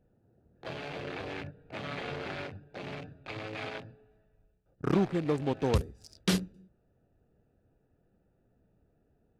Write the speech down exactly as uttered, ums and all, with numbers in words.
Rugen los motores.